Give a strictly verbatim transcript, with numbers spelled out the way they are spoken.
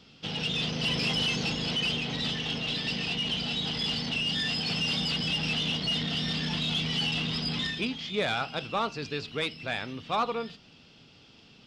Each year advances this great plan farther and